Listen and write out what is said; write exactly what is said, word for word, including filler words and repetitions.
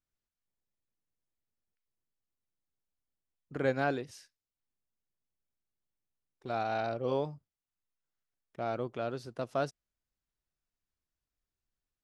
Renales. Claro, claro, claro, eso está fácil.